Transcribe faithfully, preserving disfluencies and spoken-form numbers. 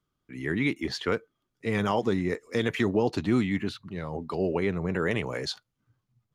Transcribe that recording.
a year. You get used to it. And all the and if you're well-to-do, you just, you know, go away in the winter anyways.